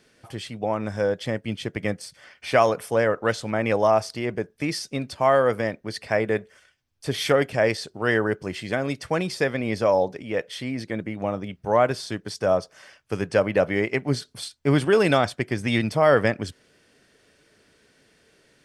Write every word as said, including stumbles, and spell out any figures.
after she won her championship against Charlotte Flair at WrestleMania last year. But this entire event was catered to showcase Rhea Ripley. She's only twenty-seven years old, yet she's going to be one of the brightest superstars for the W W E. It was, it was really nice because the entire event was